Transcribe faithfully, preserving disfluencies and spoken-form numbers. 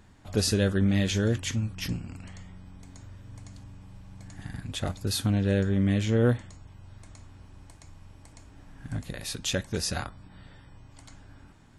this at every measure. And chop this one at every measure. Okay, so check this out.